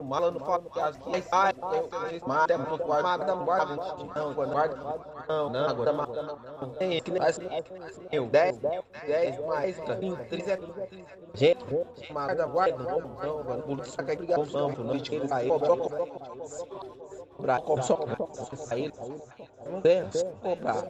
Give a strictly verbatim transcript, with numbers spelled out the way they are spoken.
Malando fala que as que sai, mas até muito guarda, não guarda, não guarda, não, não, agora não. Tem que eu dez, dez mais trinta, gente, guarda, guarda, não, não, polícia quer ligar, não, não, ele sai, só comprar, só sair, não tem, comprar.